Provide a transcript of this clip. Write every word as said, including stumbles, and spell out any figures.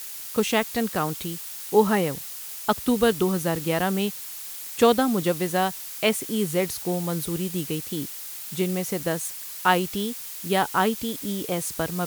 कोशैक्टन county, Ohio, अक्टूबर दो हज़ार ग्यारह में चौदह मुजव्वज़ा एस ई ज़ेड्स को मंजूरी दी गई थी, जिनमें से दस आई टी या आई टी ई एस पर